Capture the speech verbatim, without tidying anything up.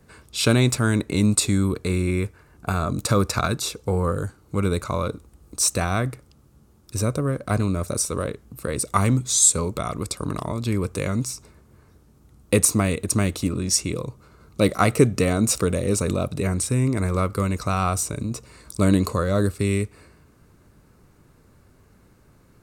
Should I turn into a um, toe touch, or what do they call it? Stag? Is that the right? I don't know if that's the right phrase. I'm so bad with terminology with dance. It's my it's my Achilles heel. Like, I could dance for days. I love dancing, and I love going to class and learning choreography.